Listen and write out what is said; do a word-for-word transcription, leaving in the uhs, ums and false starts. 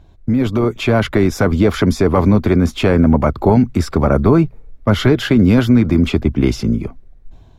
Между чашкой с овъевшимся во внутренность чайным ободком и сковородой, пошедшей нежной дымчатой плесенью.